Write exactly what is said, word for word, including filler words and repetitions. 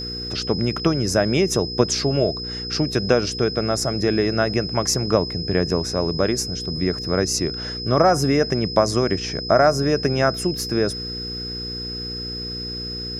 чтобы никто не заметил под шумок. Шутят даже, что это на самом деле иноагент Максим Галкин переоделся Аллы Борисовны, чтобы въехать в Россию. Но разве это не позорище? А разве это не отсутствие